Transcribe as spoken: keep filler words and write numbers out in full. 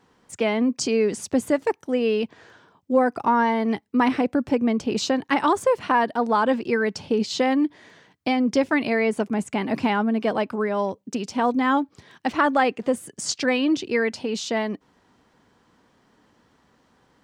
skin to specifically work on my hyperpigmentation. I also have had a lot of irritation in different areas of my skin. Okay, I'm going to get like real detailed now. I've had like this strange irritation